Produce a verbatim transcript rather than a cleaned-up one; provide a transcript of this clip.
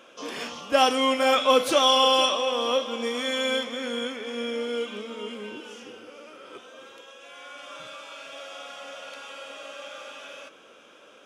درون اتاق نیست.